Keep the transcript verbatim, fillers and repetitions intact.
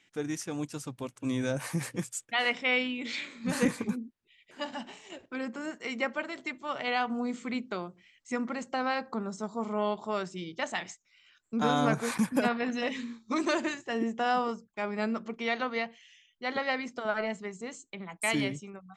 Perdiste muchas oportunidades. La dejé ir, la dejé ir. Pero entonces, eh, y aparte el tipo era muy frito, siempre estaba con los ojos rojos y ya sabes. Entonces me Ah, acuerdo que una vez, eh, una vez así estábamos caminando, porque ya lo había, ya lo había visto varias veces en la calle, sí, así nomás